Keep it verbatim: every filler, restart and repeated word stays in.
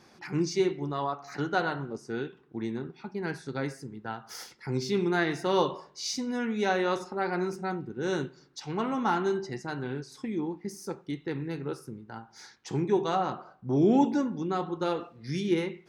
당시의 문화와 다르다라는 것을 우리는 확인할 수가 있습니다. 당시 문화에서 신을 위하여 살아가는 사람들은 정말로 많은 재산을 소유했었기 때문에 그렇습니다. 종교가 모든 문화보다 위에